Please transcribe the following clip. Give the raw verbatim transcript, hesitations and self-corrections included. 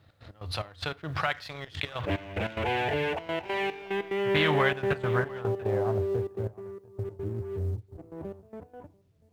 the notes are. So if you're practicing your scale, be aware that there's a risk.